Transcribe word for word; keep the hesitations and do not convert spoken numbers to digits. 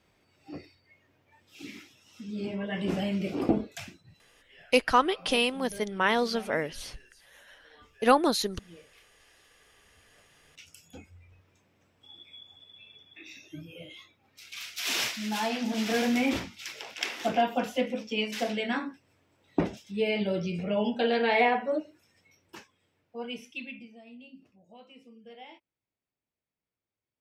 ये वाला डिजाइन देखो. A comet came within miles of Earth. It almost impl- nine hundred में फटाफट से परचेज कर लेना. ये लो जी, ब्राउन कलर आया अब, और इसकी भी डिजाइनिंग बहुत ही सुंदर है.